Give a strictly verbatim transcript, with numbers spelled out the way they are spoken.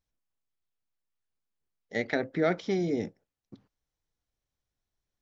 É, cara, pior que